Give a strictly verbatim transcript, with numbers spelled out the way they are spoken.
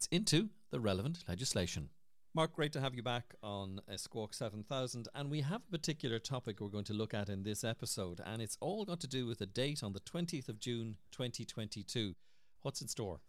into the relevant legislation. Mark, great to have you back on uh, Squawk seven thousand, and we have a particular topic we're going to look at in this episode, and it's all got to do with a date on the twentieth of June twenty twenty-two. What's in store?